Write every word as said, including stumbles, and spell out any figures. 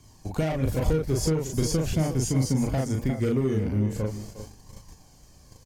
מורכב לפחות לסוף, בסוף שנת עשרים עשרים ואחת זה תיק גלוי,